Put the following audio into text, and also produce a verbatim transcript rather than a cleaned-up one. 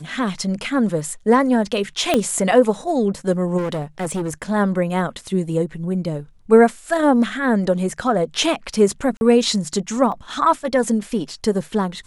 hat and canvas, Lanyard gave chase and overhauled the marauder as he was clambering out through the open window, where a firm hand on his collar checked his preparations to drop half a dozen feet to the flagged